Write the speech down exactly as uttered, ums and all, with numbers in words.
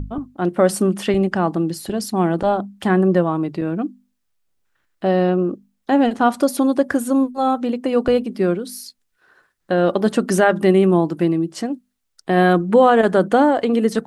Hani personal training aldım bir süre. Sonra da kendim devam ediyorum. Ee, evet, hafta sonu da kızımla birlikte yogaya gidiyoruz. Ee, o da çok güzel bir deneyim oldu benim için. Ee, bu arada da İngilizce